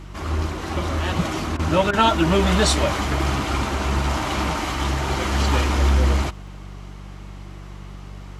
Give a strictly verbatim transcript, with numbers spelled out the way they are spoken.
No, they're not. They're moving this way.